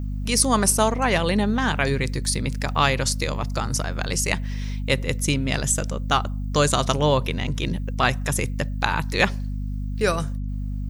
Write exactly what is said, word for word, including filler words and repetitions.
Suomessa on rajallinen määrä yrityksiä, mitkä aidosti ovat kansainvälisiä. Et, et siinä mielessä tota, toisaalta looginenkin paikka sitten päätyä. Joo.